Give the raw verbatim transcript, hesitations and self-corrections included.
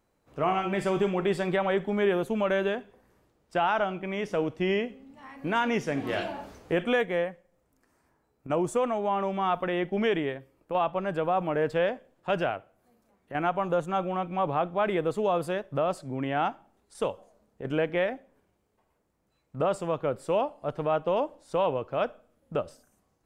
ત્રણ અંકની સૌથી મોટી સંખ્યામાં એક ઉમેરીએ તો શું મળે છે? ચાર અંકની સૌથી નાની સંખ્યા. એટલે કે નવસો નવ્વાણુંમાં આપણે એક ઉમેરીએ તો આપણને જવાબ મળે છે હજાર. એના પણ દસના ગુણકમાં ભાગ પાડીએ તો શું આવશે? દસ ગુણ્યા સો. એટલે કે દસ વખત સો અથવા તો સો વખત દસ.